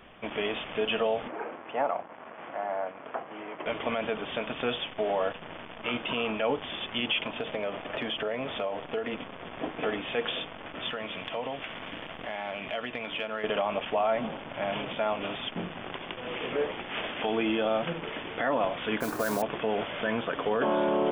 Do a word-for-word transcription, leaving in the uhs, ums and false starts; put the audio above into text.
bass digital piano, and we've implemented the synthesis for eighteen notes, each consisting of two strings, so thirty, thirty-six strings in total, and everything is generated on the fly, and the sound is fully uh, parallel, so you can play multiple things like chords.